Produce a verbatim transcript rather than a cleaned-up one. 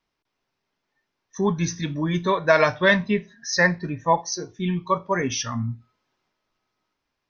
Fu distribuito dalla twentieth Century Fox Film Corporation.